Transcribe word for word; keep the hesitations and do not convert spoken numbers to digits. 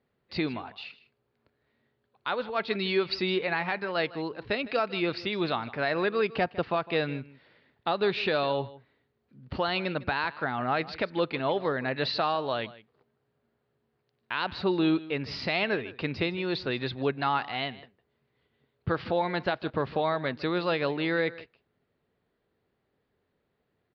too much. I was watching the U F C, and I had to, like, thank God the U F C was on, because I literally kept the fucking other show playing in the background. I just kept looking over, and I just saw, like, absolute insanity continuously, just would not end. Performance after performance. There was, like, a lyric